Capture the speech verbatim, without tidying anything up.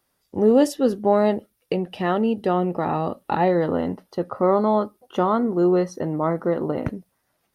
Lewis was born in County Donegal, Ireland to Colonel John Lewis and Margaret Lynn.